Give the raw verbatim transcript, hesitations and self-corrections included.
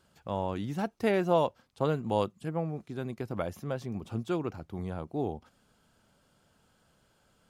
어, 이 사태에서 저는 뭐 최병묵 기자님께서 말씀하신 뭐 전적으로 다 동의하고